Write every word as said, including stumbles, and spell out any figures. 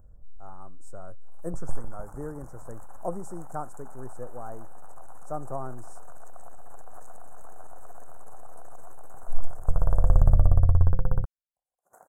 Um, so, interesting though, very interesting. Obviously you can't speak to refs that way. Sometimes